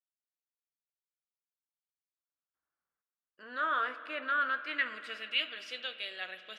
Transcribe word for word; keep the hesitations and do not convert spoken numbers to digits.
No, es que no, no tiene mucho sentido, pero siento que la respuesta